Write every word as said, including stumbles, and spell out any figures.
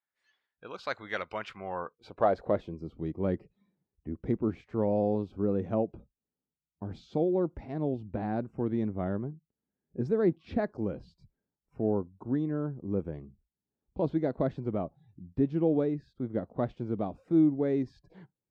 It looks like we got a bunch more surprise questions this week, like, do paper straws really help? Are solar panels bad for the environment? Is there a checklist for greener living? Plus, we got questions about digital waste. We've got questions about food waste.